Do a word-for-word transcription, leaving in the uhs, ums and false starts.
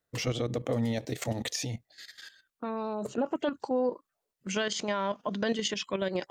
Proszę o dopełnienie tej funkcji. Na początku września odbędzie się szkolenie